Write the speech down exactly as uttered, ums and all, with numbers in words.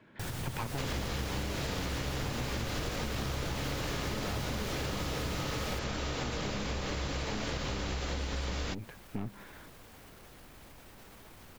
Verpackung. Ne?